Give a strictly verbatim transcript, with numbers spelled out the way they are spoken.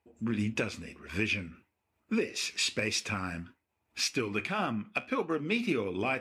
really does need revision. This Space Time. Still to come, a Pilbara meteor lights